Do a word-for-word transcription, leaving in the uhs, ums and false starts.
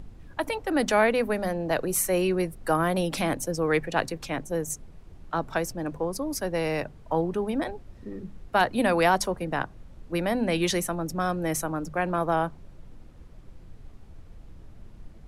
I think the majority of women that we see with gynae cancers or reproductive cancers are postmenopausal, so they're older women. Mm. But, you know, we are talking about women. They're usually someone's mum, they're someone's grandmother.